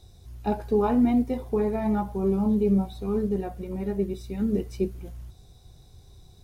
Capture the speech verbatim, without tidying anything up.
Actualmente juega en Apollon Limassol de la Primera División de Chipre.